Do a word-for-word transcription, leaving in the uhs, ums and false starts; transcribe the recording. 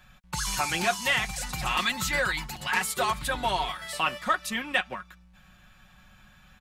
Coming up next, Tom and Jerry blast off to Mars on Cartoon Network.